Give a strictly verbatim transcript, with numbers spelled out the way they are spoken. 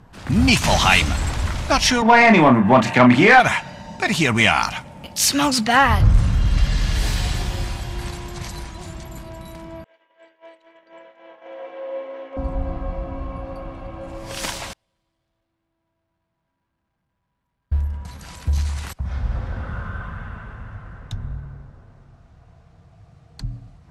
Niflheim. Not sure why anyone would want to come here, but here we are. It smells bad.